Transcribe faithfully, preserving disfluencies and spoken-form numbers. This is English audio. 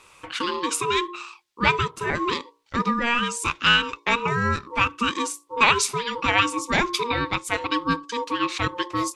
Actually listening, when they tell me otherwise, and I know that it's nice for you guys as well to know that somebody walked into your shop because